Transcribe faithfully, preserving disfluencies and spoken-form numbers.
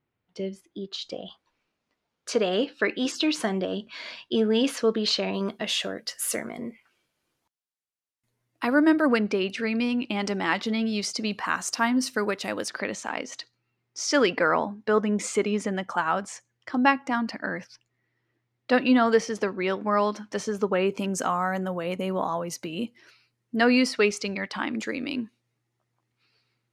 each day. Today, for Easter Sunday, Elise will be sharing a short sermon. I remember when daydreaming and imagining used to be pastimes for which I was criticized. Silly girl, building cities in the clouds. Come back down to earth. Don't you know this is the real world? This is the way things are and the way they will always be. No use wasting your time dreaming.